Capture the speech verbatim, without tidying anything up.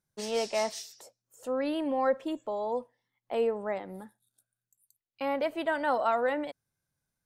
We need to gift three more people a rim. And if you don't know, a rim